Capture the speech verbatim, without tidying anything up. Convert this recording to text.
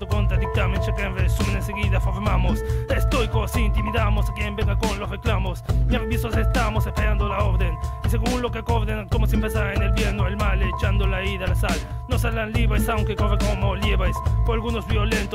Contra dictamen, chequen resumen enseguida, formamos estoicos, intimidamos a quien venga con los reclamos. Nerviosos estamos esperando la orden, y según lo que acorden, como si empezara en el bien o el mal, echando la ida a la sal. No saldrán libres aunque corren como liebres, por algunos violentos.